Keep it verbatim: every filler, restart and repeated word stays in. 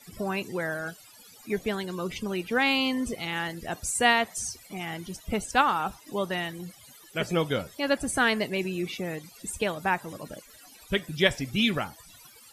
point where you're feeling emotionally drained and upset and just pissed off, well then... That's no good. Yeah, that's a sign that maybe you should scale it back a little bit. Take the Jesse D route.